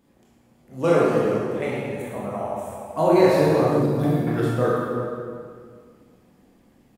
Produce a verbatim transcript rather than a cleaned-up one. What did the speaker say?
Literally, the paint is coming off. Oh yes, it will. Just dirt.